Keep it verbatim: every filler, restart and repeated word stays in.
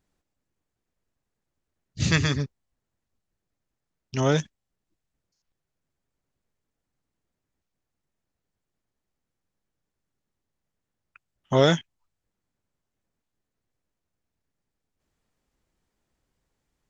Ouais. Ouais.